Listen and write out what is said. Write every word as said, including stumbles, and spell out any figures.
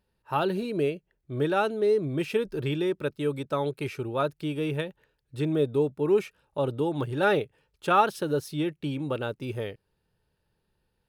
हाल ही में, मिलान में मिश्रित रिले प्रतियोगिताओं की शुरुआत की गई है, जिनमें दो पुरुष और दो महिलाएँ चार सदस्यीय टीम बनाती हैं।